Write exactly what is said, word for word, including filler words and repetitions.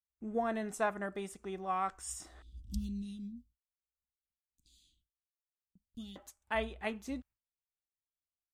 one and seven are basically locks on them. But I I did